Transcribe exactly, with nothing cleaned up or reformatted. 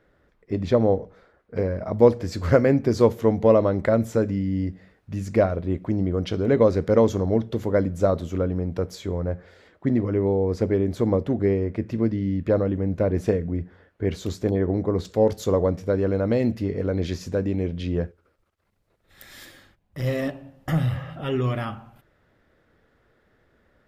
e diciamo eh, a volte sicuramente soffro un po' la mancanza di, di sgarri e quindi mi concedo delle cose, però sono molto focalizzato sull'alimentazione. Quindi volevo sapere, insomma, tu che, che tipo di piano alimentare segui per sostenere comunque lo sforzo, la quantità di allenamenti e la necessità di energie. Eh, allora,